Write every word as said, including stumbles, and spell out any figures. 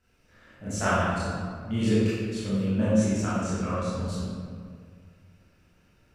and sound. Music is from the immensely talented Lawrence Lawson.